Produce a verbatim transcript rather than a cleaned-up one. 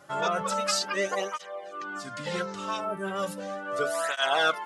what it's meant to be a part of the Fab